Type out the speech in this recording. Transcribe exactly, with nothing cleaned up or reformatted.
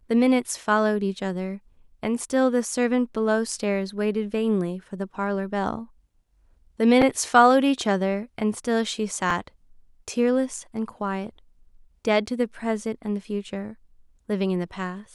The minutes followed each other, and still the servant below stairs waited vainly for the parlor bell. The minutes followed each other, and still she sat, tearless and quiet, dead to the present and the future, living in the past.